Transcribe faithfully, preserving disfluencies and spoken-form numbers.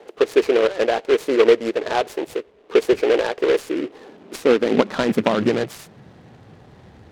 precision or, and accuracy, or maybe even absence of precision and accuracy, serving? What kinds of arguments